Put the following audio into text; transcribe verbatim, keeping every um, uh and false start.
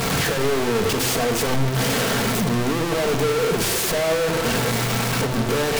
trailer where it just slides in. You really want to go as far in the back